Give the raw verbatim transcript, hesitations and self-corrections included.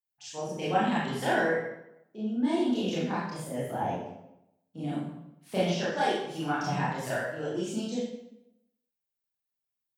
If they wanna have dessert, then you might engage in practices like, you know, finish your plate if you want to have dessert. You at least need to